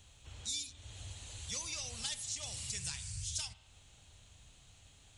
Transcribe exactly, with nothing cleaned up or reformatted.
一，悠悠 Live Show 现在上。